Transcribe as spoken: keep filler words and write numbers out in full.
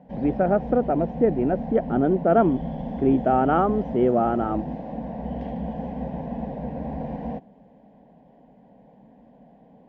द्विसहस्रतमस्य दिनस्य अनन्तरं क्रीतानां सेवानाम्